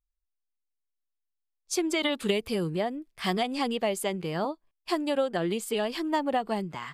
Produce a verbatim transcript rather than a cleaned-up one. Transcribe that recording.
침제를 불에 태우면 강한 향이 발산되어 향료로 널리 쓰여 향나무라고 한다.